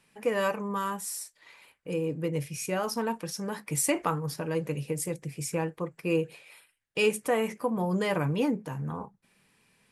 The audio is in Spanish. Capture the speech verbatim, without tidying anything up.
quedar más eh, beneficiados son las personas que sepan usar la inteligencia artificial, porque esta es como una herramienta, ¿no?